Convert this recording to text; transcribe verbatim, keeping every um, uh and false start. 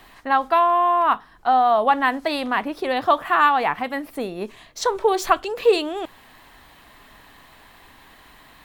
แล้วก็เอ่อวันนั้นธีมอะที่คิดไว้คร่าวๆอยากให้เป็นสีชมพูช็อกกิ้งพิงค์